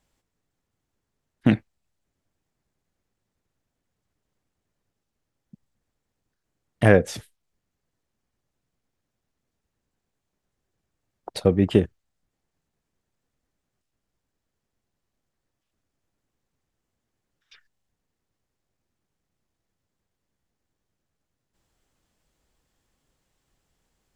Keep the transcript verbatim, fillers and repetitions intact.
Hı. Evet, tabii ki.